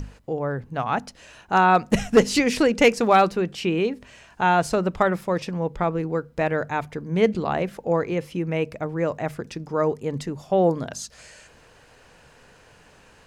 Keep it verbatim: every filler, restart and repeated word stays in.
or not. Um, this usually takes a while to achieve. Uh, so the part of fortune will probably work better after midlife, or if you make a real effort to grow into wholeness.